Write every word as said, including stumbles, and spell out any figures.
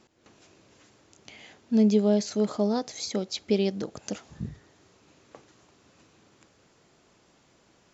надеваю свой халат, все, теперь я доктор.